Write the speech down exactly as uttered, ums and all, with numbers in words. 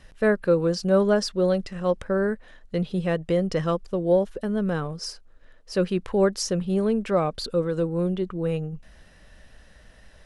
Ferko was no less willing to help her than he had been to help the wolf and the mouse, so he poured some healing drops over the wounded wing.